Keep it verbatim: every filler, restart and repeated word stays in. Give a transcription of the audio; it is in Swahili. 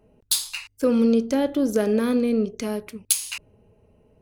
Thumuni tatu za nane ni tatu.